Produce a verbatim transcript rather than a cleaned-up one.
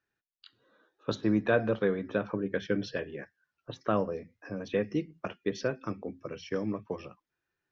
Facilitat de realitzar fabricació en sèrie, estalvi energètic per peça en comparació amb la fosa.